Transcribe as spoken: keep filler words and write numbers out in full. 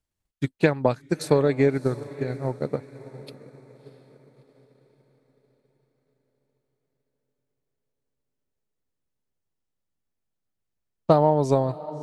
Dükkan baktık, sonra geri döndük, yani o kadar. Tamam o zaman.